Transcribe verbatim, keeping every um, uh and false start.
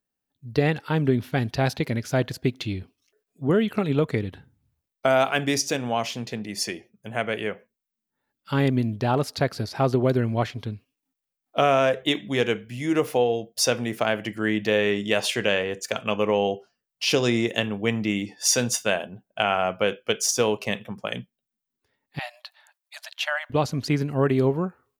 Dan, I'm doing fantastic and excited to speak to you. Where are you currently located? Uh, I'm based in Washington, D C. And how about you? I am in Dallas, Texas. How's the weather in Washington? Uh, it, we had a beautiful seventy-five degree day yesterday. It's gotten a little chilly and windy since then, uh, but but still can't complain. And is the cherry blossom season already over?